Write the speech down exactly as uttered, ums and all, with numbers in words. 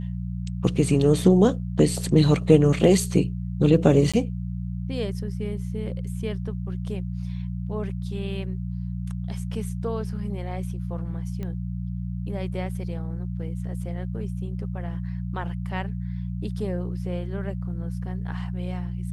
porque si no suma, pues mejor que no reste, ¿no le parece? Sí, eso sí es eh, cierto. ¿Por qué? Porque es que es- todo eso genera desinformación. Y la idea sería uno pues hacer algo distinto para marcar y que ustedes lo reconozcan. Ah, vea, es